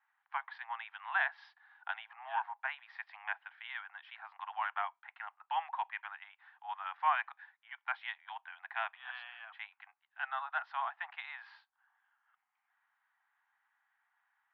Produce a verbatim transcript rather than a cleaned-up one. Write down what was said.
focusing on even less, and even more of a babysitting method for you, in that she hasn't got to worry about picking up the bomb copy ability or the fire. Co you, that's you. You're doing the Kirby. Yeah, yeah, yeah. She can, and all of that. So I think it is.